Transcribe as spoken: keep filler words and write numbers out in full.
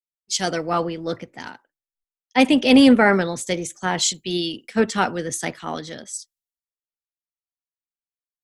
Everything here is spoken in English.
each other while we look at that. I think any environmental studies class should be co-taught with a psychologist.